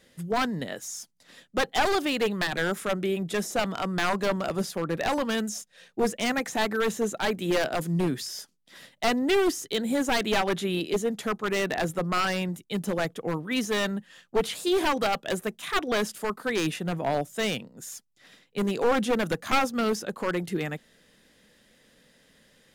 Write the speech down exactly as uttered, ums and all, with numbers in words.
oneness. But elevating matter from being just some amalgam of assorted elements was Anaxagoras' idea of nous. And nous, in his ideology, is interpreted as the mind, intellect, or reason, which he held up as the catalyst for creation of all things. In the origin of the cosmos, according to Anaxagoras,